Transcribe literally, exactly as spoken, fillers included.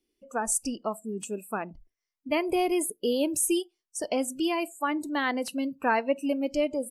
trustee of mutual fund. Then there is A M C. So S B I Fund Management Private Limited is